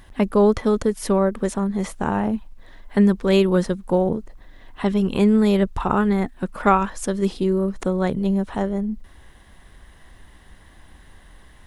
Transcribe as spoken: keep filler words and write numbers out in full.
A gold-hilted sword was on his thigh, and the blade was of gold, having inlaid upon it a cross of the hue of the lightning of heaven.